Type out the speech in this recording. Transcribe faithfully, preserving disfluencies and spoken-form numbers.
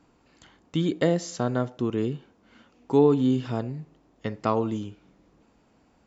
T S Sinnathuray Goh Yihan and Tao Li